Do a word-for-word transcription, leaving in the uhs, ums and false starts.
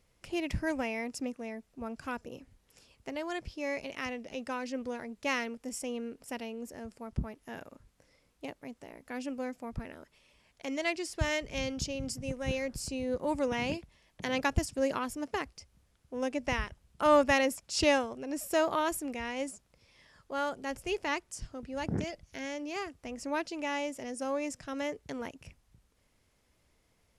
created her layer to make layer one copy. Then I went up here and added a Gaussian blur again with the same settings of four point oh. Yep, right there, Gaussian blur four point oh. And then I just went and changed the layer to overlay, and I got this really awesome effect. Look at that. Oh, that is chill. That is so awesome, guys. Well, that's the effect. Hope you liked it. And yeah, thanks for watching, guys. And as always, comment and like.